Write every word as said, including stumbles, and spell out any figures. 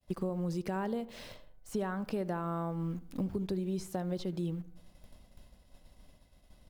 musicale, sia anche da um, un punto di vista invece di